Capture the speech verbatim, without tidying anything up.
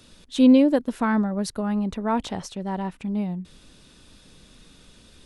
She knew that the farmer was going into Rochester that afternoon.